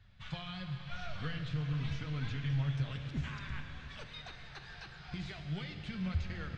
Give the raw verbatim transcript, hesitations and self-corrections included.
Five grandchildren of Phil and Judy Martelli. He's got way too much hair.